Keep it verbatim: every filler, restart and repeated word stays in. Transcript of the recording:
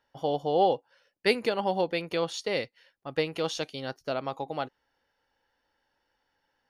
方法を、勉強の方法を勉強して、まあ、勉強した気になってたら、まあ、ここまで